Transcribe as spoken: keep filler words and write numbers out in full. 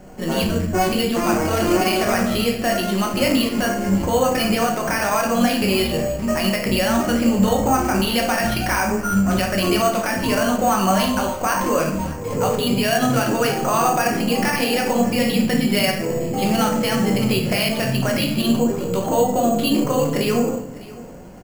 Lindo, filha de um pastor de igreja batista e de uma pianista, Cole aprendeu a tocar órgão na igreja. Ainda criança, se mudou com a família para Chicago, onde aprendeu a tocar piano com a mãe aos quatro anos. Aos quinze anos, largou a escola para seguir carreira como pianista de jazz. De mil novecentos e trinta e sete a cinquenta e cinco, tocou com o King Cole Trio,